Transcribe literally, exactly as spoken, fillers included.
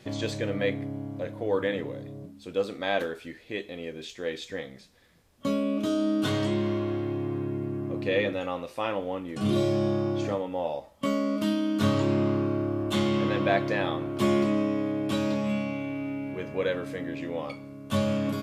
it's just going to make a chord anyway. So it doesn't matter if you hit any of the stray strings. Okay, and then on the final one you strum them all. And then back down with whatever fingers you want.